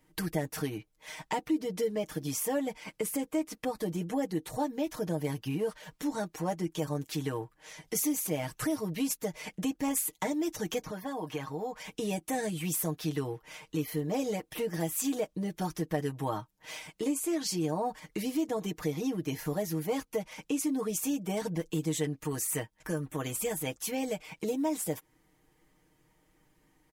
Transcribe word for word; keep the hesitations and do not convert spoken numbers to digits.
tout intrus. À plus de deux mètres du sol, sa tête porte des bois de trois mètres d'envergure pour un poids de quarante kilos. Ce cerf très robuste dépasse un mètre quatre-vingts au garrot et atteint huit cents kilos. Les femelles, plus graciles, ne portent pas de bois. Les cerfs géants vivaient dans des prairies ou des forêts ouvertes et se nourrissaient d'herbes et de jeunes pousses. Comme pour les cerfs actuels, les mâles savent